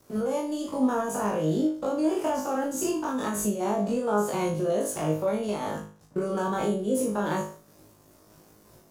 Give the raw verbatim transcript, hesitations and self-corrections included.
Leni Kumalasari, pemilik restoran Simpang Asia di Los Angeles, California. Belum lama ini Simpang Asia